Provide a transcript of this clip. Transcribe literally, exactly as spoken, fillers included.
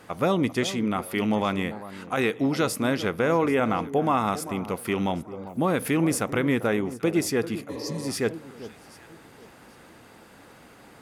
a veľmi teším na filmovanie. A je úžasné, že Veolia nám pomáha s týmto filmom. Moje filmy sa premietajú v päťdesiatich a šesťdesiatich